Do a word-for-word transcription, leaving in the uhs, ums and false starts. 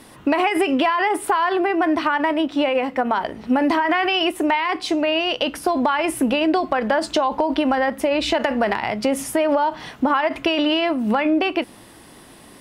महज ग्यारह साल में मंधाना ने किया यह कमाल। मंधाना ने इस मैच में एक सौ बाईस गेंदों पर दस चौकों की मदद से शतक बनाया, जिससे वह भारत के लिए वनडे